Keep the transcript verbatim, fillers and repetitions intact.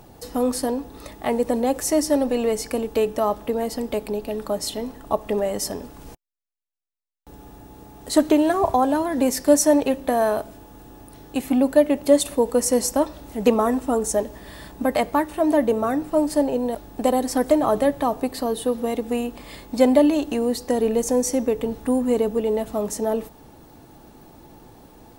function, and in the next session we will basically take the optimization technique and constraint optimization. So till now all our discussion, it uh, if you look at it, just focuses the demand function, but apart from the demand function, in there are certain other topics also where we generally use the relationship between two variable in a functional